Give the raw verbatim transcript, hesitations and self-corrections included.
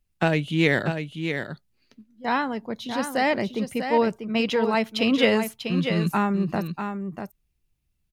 a year, a year. Yeah, like what you yeah, just said. Like I think people said, with think major people life changes, major life changes. Mm-hmm. Um, mm-hmm. That's um, that's.